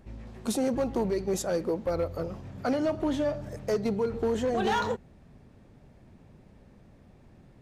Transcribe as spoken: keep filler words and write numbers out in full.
Gusto niyo pong tubig, Miss Aiko, para ano? Ano lang po siya? Edible po siya. Wala ako.